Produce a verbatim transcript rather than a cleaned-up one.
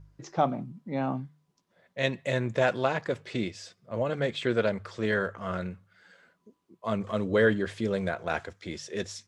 it's coming, you know. And and that lack of peace, I want to make sure that I'm clear on on on where you're feeling that lack of peace. It's